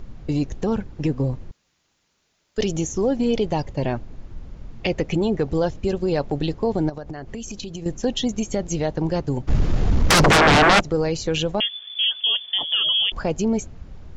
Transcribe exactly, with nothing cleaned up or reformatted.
Виктор Гюго. Предисловие редактора. Эта книга была впервые опубликована в тысяча девятьсот шестьдесят девятом году. Когда мать была еще жива, необходимость